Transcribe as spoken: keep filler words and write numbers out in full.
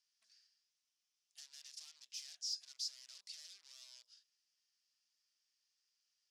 And then if I'm the Jets and I'm saying, okay, well,